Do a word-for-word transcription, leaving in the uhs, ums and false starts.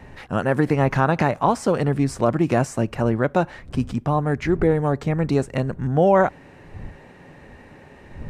On Everything Iconic, I also interview celebrity guests like Kelly Ripa, Keke Palmer, Drew Barrymore, Cameron Diaz, and more.